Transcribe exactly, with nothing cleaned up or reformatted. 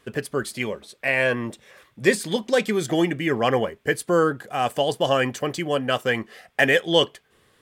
the Pittsburgh Steelers. And this looked like it was going to be a runaway. Pittsburgh uh, falls behind twenty-one nothing, and it looked